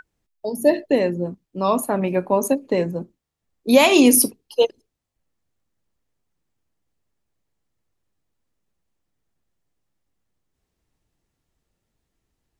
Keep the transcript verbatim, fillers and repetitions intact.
Com certeza. Nossa, amiga, com certeza. E é isso.